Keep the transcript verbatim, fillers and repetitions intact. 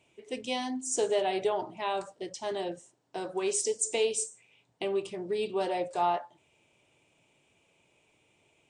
again so that I don't have a ton of, of wasted space, and we can read what I've got.